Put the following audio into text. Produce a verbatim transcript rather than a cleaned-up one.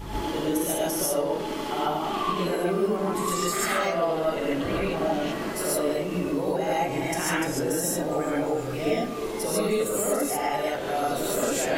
It was uh, so, uh, you know, we want you to just tie it all up and bring it home so that you can go back in time to listen over and over again. So we did the first ad, uh, the first